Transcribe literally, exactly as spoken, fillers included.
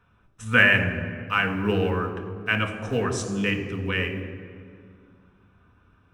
Then I roared, and of course led the way.